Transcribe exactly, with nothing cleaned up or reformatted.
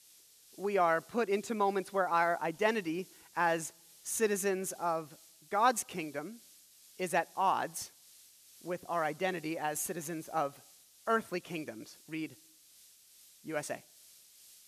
We are put into moments where our identity as citizens of God's kingdom is at odds with our identity as citizens of earthly kingdoms. Read U S A.